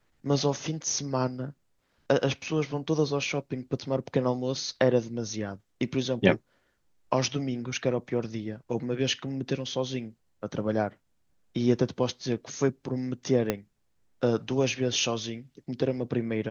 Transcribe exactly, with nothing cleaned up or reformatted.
mas ao fim de semana a- as pessoas vão todas ao shopping para tomar o pequeno almoço, era demasiado. E, por Yeah. exemplo, aos domingos, que era o pior dia, houve uma vez que me meteram sozinho a trabalhar. E até te posso dizer que foi por me meterem ah, duas vezes sozinho, porque meteram-me a primeira.